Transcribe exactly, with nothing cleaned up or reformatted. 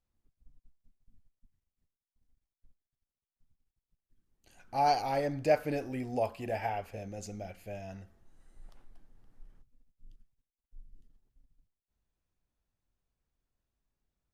I I am definitely lucky to have him as a Met fan.